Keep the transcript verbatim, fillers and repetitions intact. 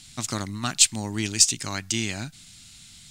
I've got a much more realistic idea